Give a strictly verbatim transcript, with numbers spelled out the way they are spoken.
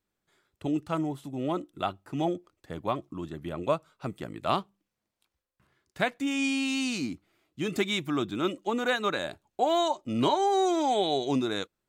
동탄호수공원 라크몽 대광 로제비앙과 함께합니다. 택디! 윤택이 불러주는 오늘의 노래 오 노! 오늘의